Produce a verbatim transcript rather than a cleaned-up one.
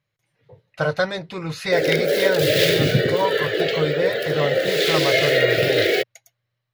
Tratamendu luzeak egitea antibiotiko, kortikoide edo antiinflamatorioekin.